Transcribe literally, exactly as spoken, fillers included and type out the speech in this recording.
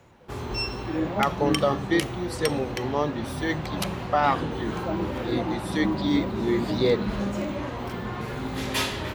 À contempler tous ces mouvements de ceux qui partent et de ceux qui reviennent.